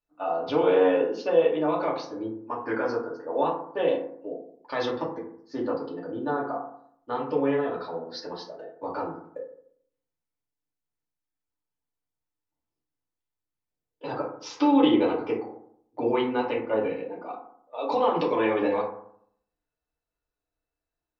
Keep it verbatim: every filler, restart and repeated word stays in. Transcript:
あ、上映してみんなワクワクしてみ待ってる感じだったんですけど、終わって、もう会場パッて着いた時、なんかみんななんか、なんとも言えないような顔をしてましたね。わかんなくて。え、なんか、ストーリーがなんか結構強引な展開で、なんか、あコナンとかの映画みたいにわ